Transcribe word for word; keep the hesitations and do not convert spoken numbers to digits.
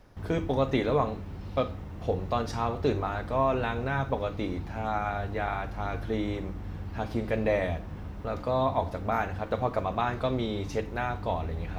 คือปกติระหว่างผมตอนเช้าตื่นมาก็ล้างหน้าปกติทายาทาครีมทาครีมกันแดดแล้วก็ออกจากบ้านนะครับแต่พอกลับมาบ้านก็มีเช็ดหน้าก่อนอะไรอย่างเงี้ย